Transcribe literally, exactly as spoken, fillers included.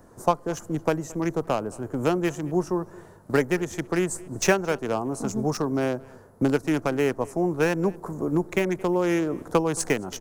fakt është një palismëri totale, se vendi është mbushur, Bregdeti i Shqipërisë, qendra e Tiranës është mbushur me me ndërtime pa leje pa fund dhe nuk nuk kemi këtë lloj këtë lloj skenash.